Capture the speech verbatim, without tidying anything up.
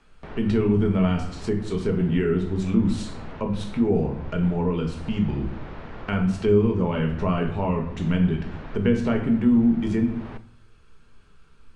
until within the last six or seven years was loose, obscure, and more or less feeble. And still, though I have tried hard to mend it, the best I can do is in